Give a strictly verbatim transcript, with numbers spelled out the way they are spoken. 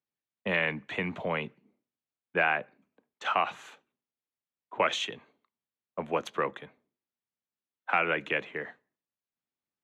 and pinpoint that tough question of what's broken. How did I get here?